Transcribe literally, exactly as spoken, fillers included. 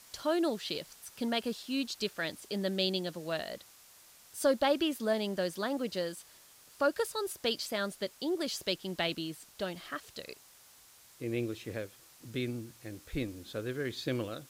Tonal shifts can make a huge difference in the meaning of a word. So babies learning those languages focus on speech sounds that English-speaking babies don't have to. In English you have bin and pin, so they're very similar.